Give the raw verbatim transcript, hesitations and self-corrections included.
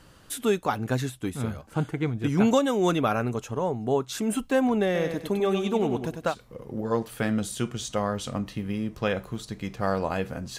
수도 있고 안 가실 수도 있어요. 네, 선택의 문제다. 윤건영 의원이 말하는 것처럼 뭐 침수 때문에 네, 대통령이 이동을 못했다. World famous superstars on T V play acoustic guitar live and